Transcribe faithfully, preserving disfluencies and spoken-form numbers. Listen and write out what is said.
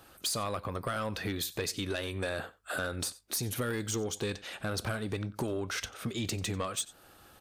Sarlacc on the ground, who's basically laying there and seems very exhausted and has apparently been gorged from eating too much.